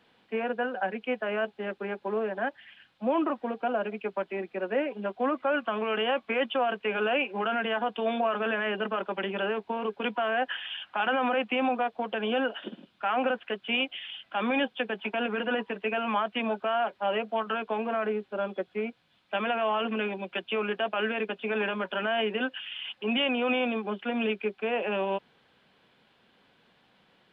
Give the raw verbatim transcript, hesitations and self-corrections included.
தேர்தல் அறிக்கை தயார் செய்யக்கூடிய குழு என மூன்று குழுக்கள் அறிவிக்கப்பட்டிருக்கிறது. இந்த குழுக்கள் தங்களுடைய பேச்சுவார்த்தைகளை உடனடியாக துவங்குவார்கள் என எதிர்பார்க்கப்படுகிறது. குறிப்பாக கடந்த முறை திமுக கூட்டணியில் காங்கிரஸ் கட்சி, கம்யூனிஸ்ட் கட்சிகள், விடுதலை சிறுத்தைகள், மதிமுக, அதே போன்று கொங்கு நாடு ஈஸ்வரன் கட்சி, தமிழக வாழ்முறை கட்சி உள்ளிட்ட பல்வேறு கட்சிகள் இடம்பெற்றன. இதில் இந்தியன் யூனியன் முஸ்லிம் லீக்குக்கு